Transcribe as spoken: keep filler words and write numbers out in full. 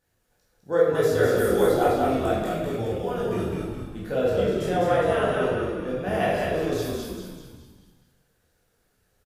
work necessary force. I feel like people will want to do because you can tell right now the mask